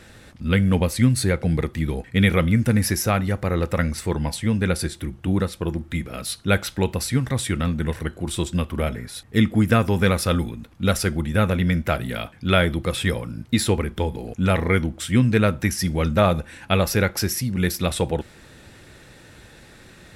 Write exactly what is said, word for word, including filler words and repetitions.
La innovación se ha convertido en herramienta necesaria para la transformación de las estructuras productivas, la explotación racional de los recursos naturales, el cuidado de la salud, la seguridad alimentaria, la educación y, sobre todo, la reducción de la desigualdad al hacer accesibles las oportunidades.